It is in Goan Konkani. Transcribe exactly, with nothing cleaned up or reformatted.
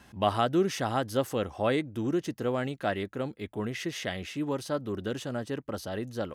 बहादूर शाह जफर हो एक दूरचित्रवाणी कार्यक्रम एकुणीसशें श्यायशीं वर्सा दूरदर्शनाचेर प्रसारीत जालो.